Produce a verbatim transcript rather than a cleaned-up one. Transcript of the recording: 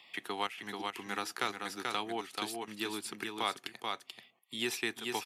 вашими глупыми рассказами до того, что с ним делаются припадки. Если это